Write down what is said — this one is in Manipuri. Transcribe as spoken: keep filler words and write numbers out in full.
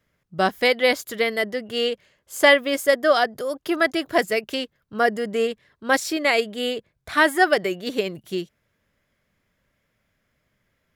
ꯕꯐꯦꯠ ꯔꯦꯁꯇꯣꯔꯦꯟꯠ ꯑꯗꯨꯒꯤ ꯁꯔꯕꯤꯁ ꯑꯗꯨ ꯑꯗꯨꯛꯀꯤ ꯃꯇꯤꯛ ꯐꯖꯈꯤ ꯃꯗꯨꯗꯤ ꯃꯁꯤꯅ ꯑꯩꯒꯤ ꯊꯥꯖꯕꯗꯒꯤ ꯍꯦꯟꯈꯤ ꯫